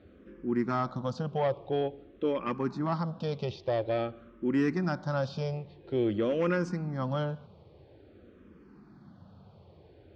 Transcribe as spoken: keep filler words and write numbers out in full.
우리가 그것을 보았고 또 아버지와 함께 계시다가 우리에게 나타나신 그 영원한 생명을